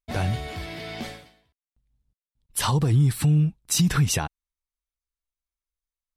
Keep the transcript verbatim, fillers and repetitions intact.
单。草本一夫击退下